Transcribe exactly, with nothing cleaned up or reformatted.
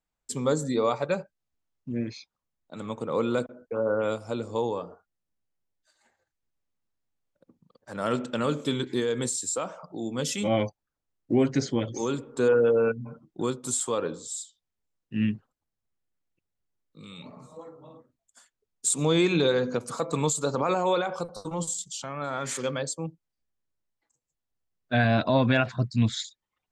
اسم بس دقيقة واحدة. ماشي. أنا ممكن أقول لك آه، هل هو أنا قلت أنا قلت ل- ميسي صح وماشي. اه، وولت سوارز. وقلت آه، وقلت سواريز. مم. مم. اسمه إيه اللي كان في خط النص ده؟ طب هل هو لاعب خط النص؟ عشان أنا عارف جامع اسمه. اه، آه، بيلعب في خط النص.